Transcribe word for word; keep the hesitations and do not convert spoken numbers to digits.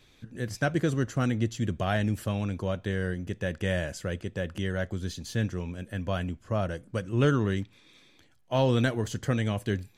It's not because we're trying to get you to buy a new phone and go out there and get that gas, right? Get that gear acquisition syndrome and, and buy a new product. But literally, all of the networks are turning off their